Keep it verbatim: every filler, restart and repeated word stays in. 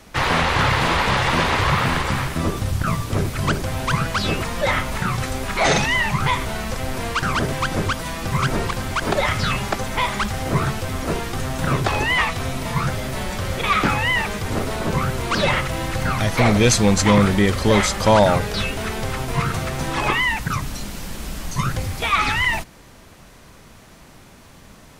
I think this one's going to be a close call.